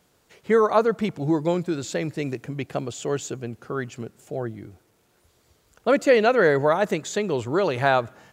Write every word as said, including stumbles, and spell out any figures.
Here are other people who are going through the same thing that can become a source of encouragement for you. Let me tell you another area where I think singles really have